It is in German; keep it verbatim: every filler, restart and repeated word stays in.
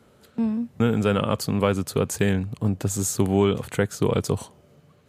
mhm. ne, in seiner Art und Weise zu erzählen. Und das ist sowohl auf Tracks so als auch